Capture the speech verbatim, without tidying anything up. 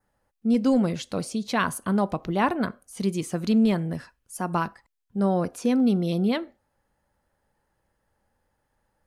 Не думаю, что сейчас оно популярно среди современных собак, но тем не менее